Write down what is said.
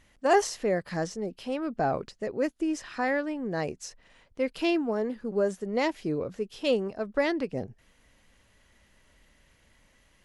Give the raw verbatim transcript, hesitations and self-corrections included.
Thus, fair cousin, it came about that with these hireling knights there came one who was the nephew of the king of Brandegond.